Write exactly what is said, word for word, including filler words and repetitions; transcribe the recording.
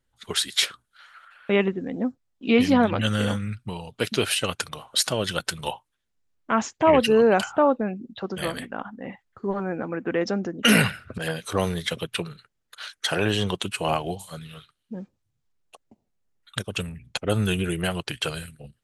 볼 수 있죠. 예를 들면요? 예시 예를 하나만 주세요. 들면은 뭐 백투더퓨처 같은 거, 스타워즈 같은 거 아, 되게 스타워즈. 아, 좋아합니다. 스타워즈는 저도 네네. 좋아합니다. 네. 그거는 아무래도 레전드니까요. 네, 그런 이제 좀 잘 알려진 것도 좋아하고 아니면 네. 약간 좀 다른 의미로 의미한 것도 있잖아요. 뭐